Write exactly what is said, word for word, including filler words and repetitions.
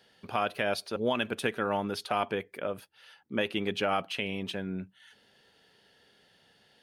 podcasts, one in particular on this topic of making a job change and